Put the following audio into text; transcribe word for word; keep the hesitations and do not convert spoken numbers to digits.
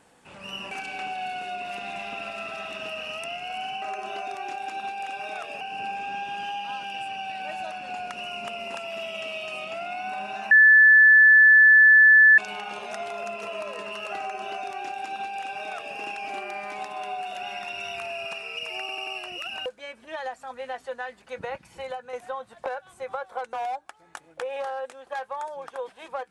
Bienvenue à l'Assemblée nationale du Québec, c'est la maison du peuple, c'est votre nom. Et euh, nous avons aujourd'hui votre